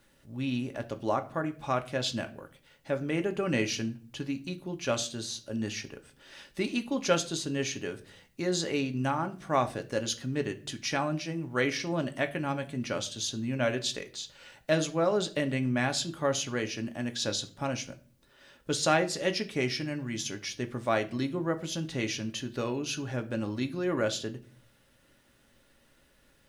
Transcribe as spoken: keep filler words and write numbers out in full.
We at the Block Party Podcast Network have made a donation to the Equal Justice Initiative. The Equal Justice Initiative is a nonprofit that is committed to challenging racial and economic injustice in the United States, as well as ending mass incarceration and excessive punishment. Besides education and research, they provide legal representation to those who have been illegally arrested,